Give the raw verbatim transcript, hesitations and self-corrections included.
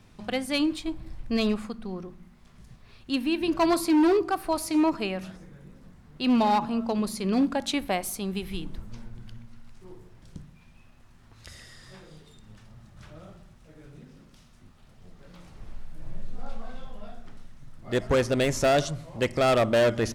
o presente nem o futuro. E vivem como se nunca fossem morrer, e morrem como se nunca tivessem vivido. Depois da mensagem, declaro aberto a